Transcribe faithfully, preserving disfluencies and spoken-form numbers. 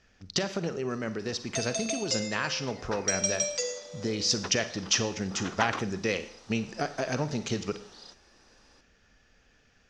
Definitely remember this because I think it was a national program that they subjected children to back in the day. I mean, I, I don't think kids would